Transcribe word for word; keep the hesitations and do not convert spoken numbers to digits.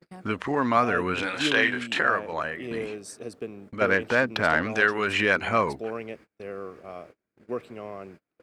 The poor mother was in a state of terrible agony, but at that time there was yet hope. Exploring it, they're uh, working on